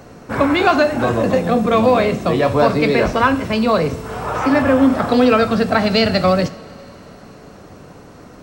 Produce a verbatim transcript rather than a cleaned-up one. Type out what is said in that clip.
Conmigo se, no, no, se no, comprobó no, no, eso. Ella fue porque así, personalmente, señores, si me preguntan cómo yo lo veo con ese traje verde, colores